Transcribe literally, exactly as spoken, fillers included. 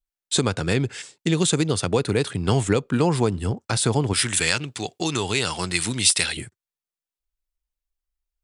Ce matin même, il recevait dans sa boîte aux lettres une enveloppe l'enjoignant à se rendre au Jules Verne pour honorer un rendez-vous mystérieux.